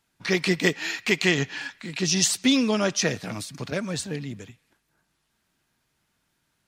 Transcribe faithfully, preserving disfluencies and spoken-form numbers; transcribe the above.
che, che, che, che, che, che ci spingono, eccetera. Non potremmo essere liberi.